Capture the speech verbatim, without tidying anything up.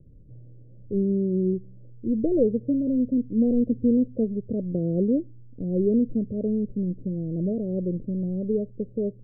E, e beleza, eu fui morar em, morar em Campinas por causa do trabalho. Aí eu não tinha parente, não tinha namorada, não tinha nada. E as pessoas